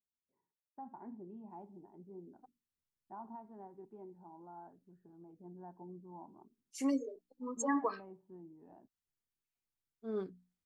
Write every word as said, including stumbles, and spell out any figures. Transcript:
但反正体力还挺难进的。然后他现在就变成了，就是每天都在工作嘛，是那种中间管。就是类似于，嗯，